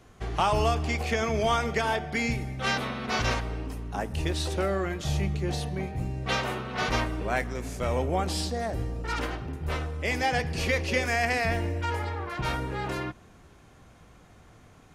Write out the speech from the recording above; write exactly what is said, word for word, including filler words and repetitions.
How lucky can one guy be? I kissed her and she kissed me. Like the fella once said, ain't that a kick in the head?